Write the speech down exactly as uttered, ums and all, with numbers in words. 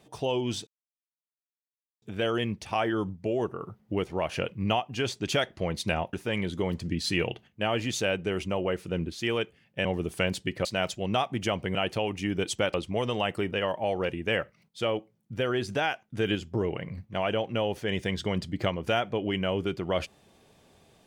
close their entire border with Russia, not just the checkpoints now. The thing is going to be sealed. Now, as you said, there's no way for them to seal it and over the fence because Snats will not be jumping. And I told you that Spetsnaz is more than likely they are already there. So there is that that is brewing. Now, I don't know if anything's going to become of that, but we know that the Russians